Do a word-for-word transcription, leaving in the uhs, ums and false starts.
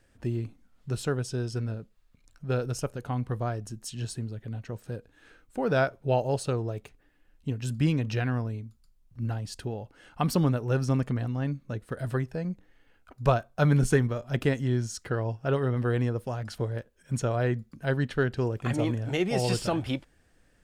the the services and the, the the stuff that Kong provides, it just seems like a natural fit for that, while also like, you know, just being a generally nice tool. I'm someone that lives on the command line, like for everything, but I'm in the same boat. I can't use curl. I don't remember any of the flags for it. And so I, I reach for a tool like Insomnia. I mean, maybe it's just some people